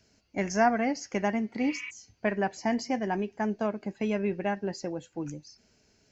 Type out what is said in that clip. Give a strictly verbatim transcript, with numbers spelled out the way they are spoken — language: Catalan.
Els arbres quedaren trists per l'absència de l'amic cantor que feia vibrar les seves fulles.